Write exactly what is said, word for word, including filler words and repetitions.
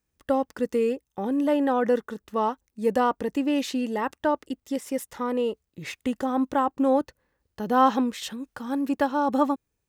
Laptop कृते online order कृत्वा यदा प्रतिवेशी ल्याप्टाप् इत्यस्य स्थाने इष्टिकां प्राप्नोत् तदाहं शङ्कान्वितः अभवम्।